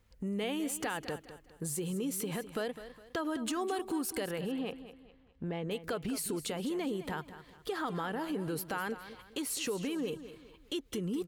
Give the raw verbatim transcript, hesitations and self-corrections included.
نئے start up ذہنی صحت پر توجہ مرکوز کر رہے ہیں۔ میں نے کبھی سوچا ہی نہیں تھا کہ ہمارا ہندوستان اس شعبے میں اتنی